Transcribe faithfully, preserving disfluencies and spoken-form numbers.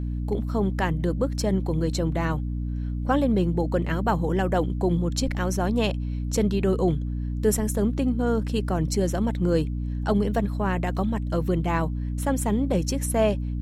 cũng không cản được bước chân của người trồng đào. Khoác lên mình bộ quần áo bảo hộ lao động cùng một chiếc áo gió nhẹ, chân đi đôi ủng. Từ sáng sớm tinh mơ khi còn chưa rõ mặt người, ông Nguyễn Văn Khoa đã có mặt ở vườn đào, săm sắn đẩy chiếc xe